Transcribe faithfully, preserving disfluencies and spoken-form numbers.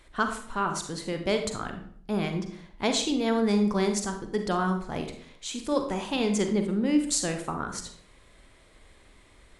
Half past was her bedtime, and, as she now and then glanced up at the dial plate, she thought the hands had never moved so fast.